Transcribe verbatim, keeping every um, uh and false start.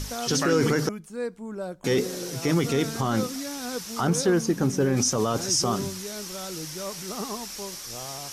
Just really quick, Ga Game Week eight punt. I'm seriously considering Salah to Son.